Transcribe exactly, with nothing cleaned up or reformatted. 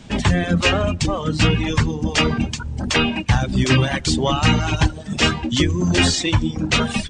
Ever puzzle you? Have you asked why you seem to